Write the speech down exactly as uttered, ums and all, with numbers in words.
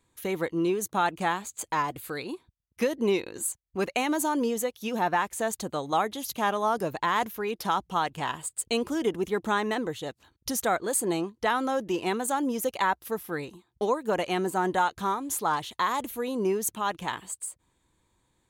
Favorite news podcasts ad-free? Good news! With Amazon Music, you have access to the largest catalog of ad-free top podcasts included with your Prime membership. To start listening, download the Amazon Music app for free or go to amazon.com slash ad-free news podcasts.